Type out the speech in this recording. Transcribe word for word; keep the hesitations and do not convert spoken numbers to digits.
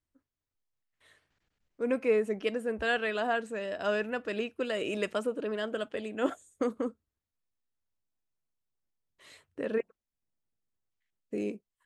Uno que se quiere sentar a relajarse, a ver una película y le pasa terminando la peli, ¿no? Terrible, sí.